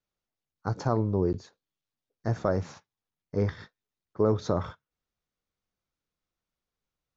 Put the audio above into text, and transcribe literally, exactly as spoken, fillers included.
Atalnwyd effaith eich glywsoch.